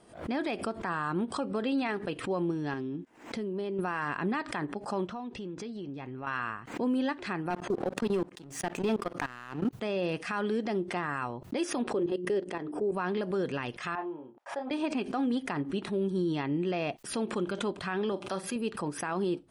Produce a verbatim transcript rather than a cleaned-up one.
แนวใดก็ตามค่อยบ่ได้ย่างไปทั่วเมืองถึงแม้นว่าอำนาจการปกครองท้องถิ่นจะยืนยันว่าบ่มีหลักฐานว่าผู้อพยพกินสัตว์เลี้ยงก็ตามแต่ข่าวลือดังกล่าวได้ส่งผลให้เกิดการขู่วางระเบิดหลายครั้งซึ่งได้เฮ็ดให้ต้องมีการปิดโรงเรียนและส่งผลกระทบทางลบต่อชีวิตของชาวเฮ็ด